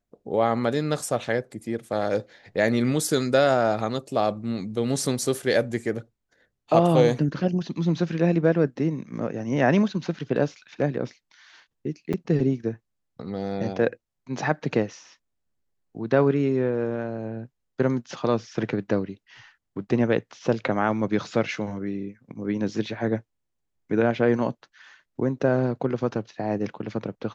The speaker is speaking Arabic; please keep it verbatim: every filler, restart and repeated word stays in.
وعمالين نخسر حاجات كتير. ف يعني الموسم ده هنطلع بم- بموسم صفري قد كده اه، انت حرفيا. متخيل موسم موسم صفر الاهلي بقى له قد ايه؟ ما- يعني ايه يعني إيه موسم صفر في الاصل في الاهلي اصلا؟ ايه ايه التهريج ده؟ يعني ما انت انسحبت كاس ودوري، آه، بيراميدز خلاص ركب الدوري، والدنيا بقت سالكه معاه، وما بيخسرش وما, بي... وما بينزلش حاجه، ما بيضيعش اي نقط، وانت كل فتره بتتعادل، كل فتره